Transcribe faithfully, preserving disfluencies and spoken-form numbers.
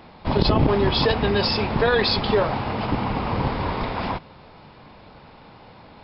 Up when you're sitting in this seat, very secure.